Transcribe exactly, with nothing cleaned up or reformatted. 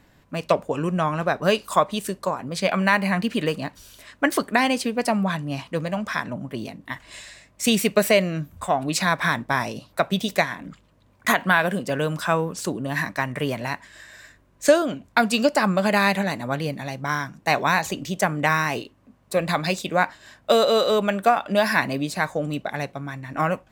ไม่ตบหัวรุ่นน้องแล้วแบบเฮ้ยขอพี่ซื้อก่อนไม่ใช่อำนาจในทางที่ผิดอะไรเงี้ยมันฝึกได้ในชีวิตประจำวันไงโดยไม่ต้องผ่านโรงเรียนอ่ะ สี่สิบเปอร์เซ็นต์ ของวิชาผ่านไปกับพิธีการถัดมาก็ถึงจะเริ่มเข้าสู่เนื้อหาการเรียนแล้วซึ่งเอาจริงก็จำไม่ค่อยได้เท่าไหร่นะว่าเรียนอะไรบ้างแต่ว่าสิ่งที่จำได้จนทำให้คิดว่าเออเออเออมันก็เนื้อหาในวิชาคงมีอะไรประมาณนั้นอ๋อ